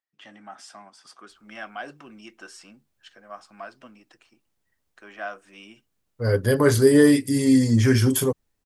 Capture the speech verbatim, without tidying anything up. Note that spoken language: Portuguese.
de animação, essas coisas, pra mim é a mais bonita, assim. Acho que é a animação mais bonita que, que eu já vi. É, Demon Slayer e Jujutsu no